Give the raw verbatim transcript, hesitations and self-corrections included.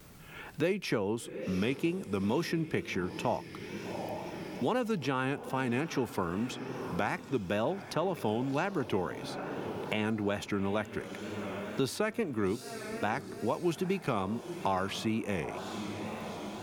They chose making the motion picture talk. One of the giant financial firms backed the Bell Telephone Laboratories and Western Electric. The second group backed what was to become R C A.